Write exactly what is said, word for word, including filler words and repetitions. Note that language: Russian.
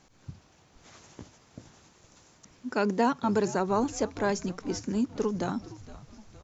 когда образовался праздник весны труда?